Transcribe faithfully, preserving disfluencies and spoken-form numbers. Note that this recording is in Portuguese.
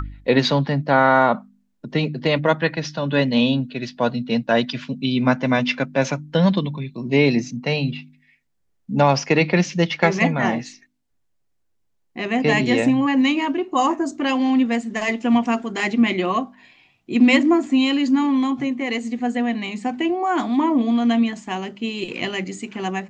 Eles vão tentar. Tem, tem a própria questão do Enem que eles podem tentar e que fu- e matemática pesa tanto no currículo deles, entende? Nossa, queria que eles se É dedicassem verdade. mais. É verdade. E assim, Queria. o Enem abre portas para uma universidade, para uma faculdade melhor. E mesmo assim, eles não, não têm interesse de fazer o Enem. Só tem uma, uma aluna na minha sala que ela disse que ela vai